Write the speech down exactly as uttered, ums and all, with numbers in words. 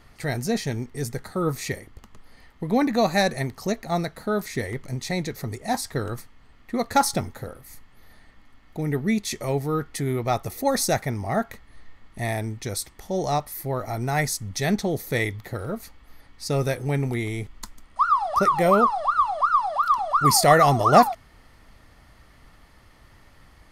transition is the curve shape. We're going to go ahead and click on the curve shape and change it from the S-curve to a custom curve. Going to reach over to about the four second mark and just pull up for a nice gentle fade curve so that when we click go, we start on the left